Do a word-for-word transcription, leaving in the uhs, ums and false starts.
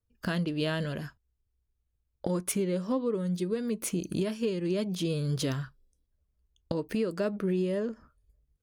kandi byanura. Otiireho oburungi bw'emiti y'aheeru y'ajinja. Opiyo Gabriel,